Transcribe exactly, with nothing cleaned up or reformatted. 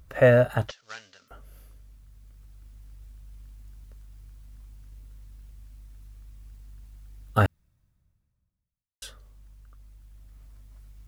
Pair at random. I